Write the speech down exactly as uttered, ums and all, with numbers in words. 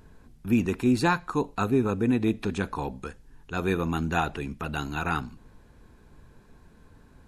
vide che Isacco aveva benedetto Giacobbe, l'aveva mandato in Padan Aram.